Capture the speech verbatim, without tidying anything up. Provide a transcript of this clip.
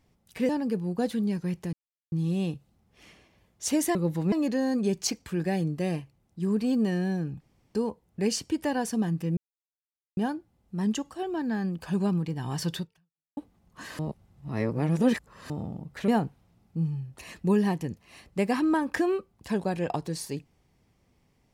그래서 하는 게 뭐가 좋냐고 했더니 세상을 보면 일은 예측 불가인데 요리는 또 레시피 따라서 만들면 만족할 만한 결과물이 나와서 좋다고. 어, 아유, 말하더니 어, 그러면 음, 뭘 하든 내가 한 만큼 결과를 얻을 수 있,